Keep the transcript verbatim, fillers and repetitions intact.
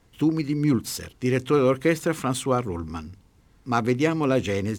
Stumi di Mülzer, direttore d'orchestra François Ruhlmann. Ma vediamo la genesi